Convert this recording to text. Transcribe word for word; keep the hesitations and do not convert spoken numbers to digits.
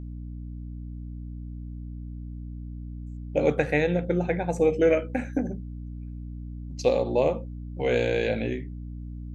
لو تخيلنا كل حاجة حصلت لنا. إن شاء الله. ويعني